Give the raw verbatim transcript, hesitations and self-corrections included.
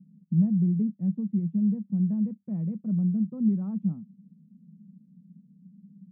ਮੈਂ building association ਦੇ ਫੰਡਾਂ ਦੇ ਭੈੜੇ ਪ੍ਰਬੰਧਨ ਤੋਂ ਨਿਰਾਸ਼ ਹਾਂ।